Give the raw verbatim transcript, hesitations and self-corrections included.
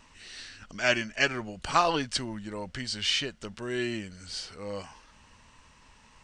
I'm adding editable poly to, you know, a piece of shit debris, and uh,